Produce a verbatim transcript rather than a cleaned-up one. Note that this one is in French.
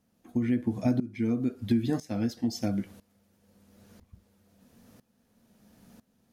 Projet pour AdoJob devient sa responsable.